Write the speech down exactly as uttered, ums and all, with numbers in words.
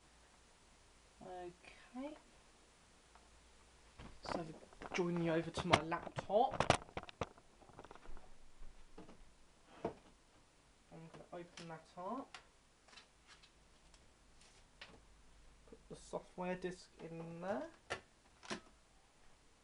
Okay. So joining you over to my laptop. I'm going to open that up. Put the software disk in there.